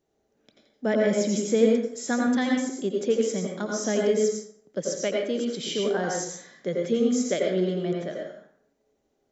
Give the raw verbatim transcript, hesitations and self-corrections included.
But as we said, sometimes it takes an outsider's perspective to show us the things that really matter.